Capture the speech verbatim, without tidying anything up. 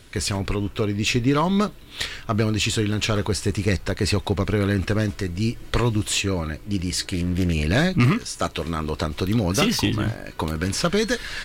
che siamo produttori di C D-ROM, abbiamo deciso di lanciare questa etichetta che si occupa prevalentemente di produzione di dischi in vinile, mm-hmm. che sta tornando tanto di moda, sì, come, sì, sì. come ben sapete.